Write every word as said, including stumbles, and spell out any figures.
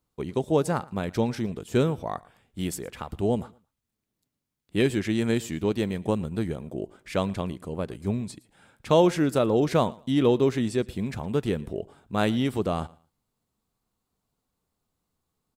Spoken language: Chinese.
一个货架卖装饰用的圈花，意思也差不多嘛。也许是因为许多店面关门的缘故，商场里格外的拥挤。超市在楼上，一楼都是一些平常的店铺，卖衣服的